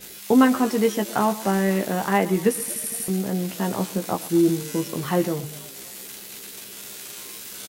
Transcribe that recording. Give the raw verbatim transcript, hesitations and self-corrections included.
Und man konnte dich jetzt auch bei äh, A R D Wissen einen kleinen Ausschnitt auch sehen, wo es um Haltung